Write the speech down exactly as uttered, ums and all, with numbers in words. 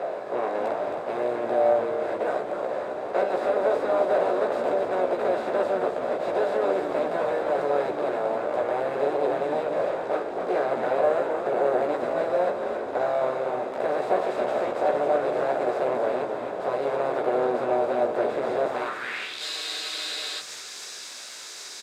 And, um, and the service and all that, it looks good now because she doesn't, she doesn't really think of it as like, you know, a vanity or anything, you know, matter or anything like that. Um, because the Century Six treats everyone exactly the same way. So even all the girls and all that, but she's just